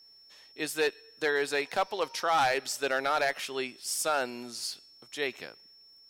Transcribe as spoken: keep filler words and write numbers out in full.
is that there is a couple of tribes that are not actually sons of Jacob.